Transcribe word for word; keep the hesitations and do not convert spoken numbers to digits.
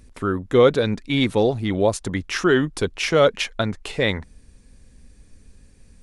Through good and evil he was to be true to church and king.